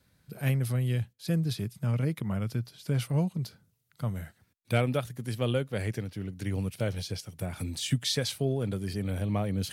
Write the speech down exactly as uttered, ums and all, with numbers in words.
het einde van je zender zit. Nou, reken maar dat het stressverhogend kan werken. Daarom dacht ik, het is wel leuk. Wij heten natuurlijk driehonderdvijfenzestig dagen succesvol. En dat is in een, helemaal in een